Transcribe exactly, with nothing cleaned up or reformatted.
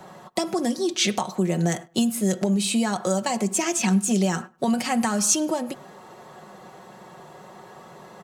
但不能一直保护人们，因此我们需要额外的加强剂量。我们看到新冠病